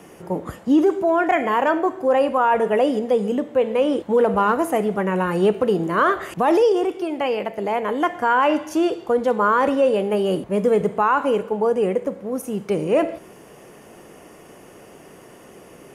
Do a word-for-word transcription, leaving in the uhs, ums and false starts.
இது போன்ற நரம்பு குறைபாடுகளை இந்த இலுப்பெண்ணெய் மூலமாக சரி பண்ணலாம். எப்படின்னா, வலி இருக்கின்ற இடத்துல நல்லா காய்ச்சி கொஞ்சம் மாறிய எண்ணெயை வெது வெதுப்பாக இருக்கும்போது எடுத்து பூசிட்டு